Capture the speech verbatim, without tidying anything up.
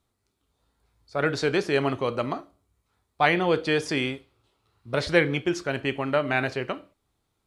Sorry to say this, ఏమనుకోవద్దమ్మా. పైన వచ్చేసి brush దగ్గర నిపిల్స్ కనిపించకుండా మేనేజ్ చేయటం,